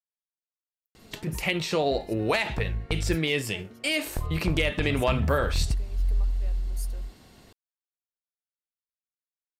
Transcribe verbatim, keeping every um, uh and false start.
potential weapon. It's amazing if you can get them in one burst.